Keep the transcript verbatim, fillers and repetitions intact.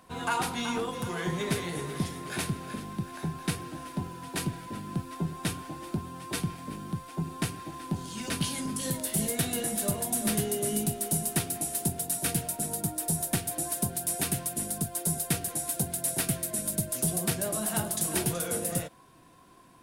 I'll be your friend. You can depend on me. You won't never have to worry.